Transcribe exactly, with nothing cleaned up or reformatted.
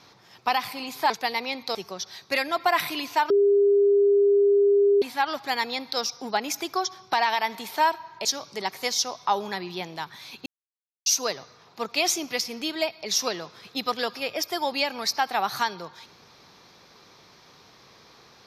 para agilizar los planeamientos urbanísticos, pero no para agilizar los planeamientos urbanísticos para garantizar el derecho del acceso a una vivienda. Y suelo, porque es imprescindible el suelo y por lo que este Gobierno está trabajando.